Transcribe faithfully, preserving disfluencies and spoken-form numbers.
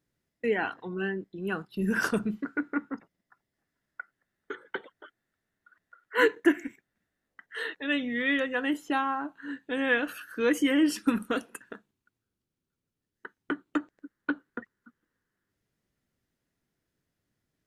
对呀，我们营养均衡。那鱼，人家那虾，那河鲜什么的。